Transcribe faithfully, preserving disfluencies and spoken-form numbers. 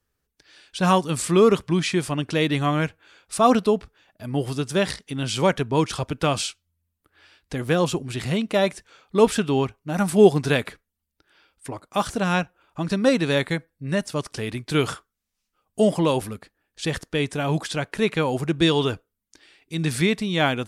Ze haalt een fleurig blouseje van een kledinghanger, vouwt het op en moffelt het weg in een zwarte boodschappentas. Terwijl ze om zich heen kijkt, loopt ze door naar een volgend rek. Vlak achter haar hangt een medewerker net wat kleding terug. Ongelooflijk, zegt Petra Hoekstra-Krikke over de beelden. In de veertien jaar dat